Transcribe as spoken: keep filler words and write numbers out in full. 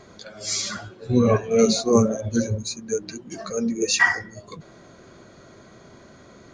Muramura yasobanuye uburyo Jenoside yateguwe kandi igashyirwa mu bikorwa.